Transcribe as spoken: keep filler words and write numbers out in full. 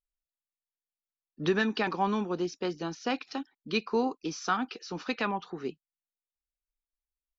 De même qu'un grand nombre d'espèces d'insectes, geckos et cinques sont fréquemment trouvés.